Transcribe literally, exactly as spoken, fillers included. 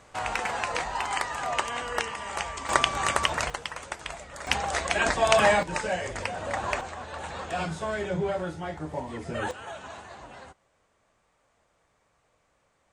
That's all I have to say. And I'm sorry to whoever's microphone this is.